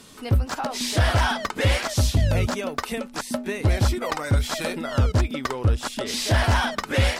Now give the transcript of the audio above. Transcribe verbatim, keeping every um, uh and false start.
Sniffing coke. Shut up, bitch. Hey, yo, Kim can spit. Man, she don't write her shit. Nah, Biggie wrote her shit. Shut up, bitch.